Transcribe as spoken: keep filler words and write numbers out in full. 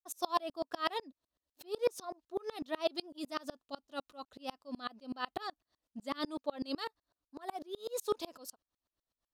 सरेको कारण फेरि सम्पूर्ण ड्राइभिङ इजाजतपत्र प्रक्रियाको माध्यमबाट जानुपर्नेमा मलाई रिस उठेको छ।